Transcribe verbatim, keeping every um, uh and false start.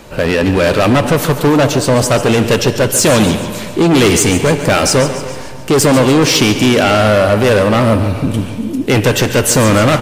di guerra, ma per fortuna ci sono state le intercettazioni inglesi in quel caso che sono riusciti a avere una intercettazione